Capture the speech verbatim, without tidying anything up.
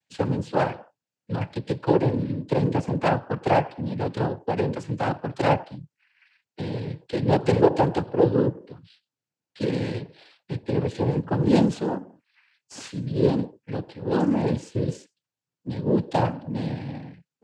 No que te cobren treinta centavos por tracking y el otro cuarenta centavos por tracking, eh, que no tengo tantos productos, que espero ser el comienzo. Si bien lo que vos me decís me gusta, me,